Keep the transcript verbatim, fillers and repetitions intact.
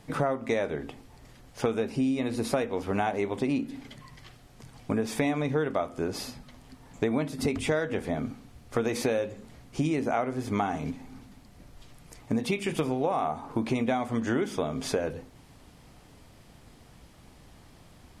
The crowd gathered, so that he and his disciples were not able to eat. When his family heard about this, they went to take charge of him, for they said, "He is out of his mind." And the teachers of the law, who came down from Jerusalem, said,